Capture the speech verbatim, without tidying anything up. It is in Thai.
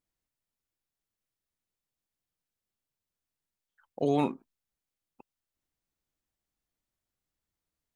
โอ้